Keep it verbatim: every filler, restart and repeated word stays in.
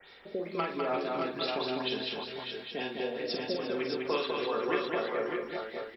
My, my, my, my solutions, and uh, it's important that we look closely to our risk.